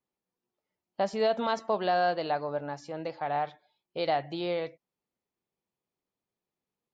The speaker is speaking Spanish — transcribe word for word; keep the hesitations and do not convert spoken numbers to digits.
La ciudad más poblada de la gobernación de Harar era Dir el-Qadr.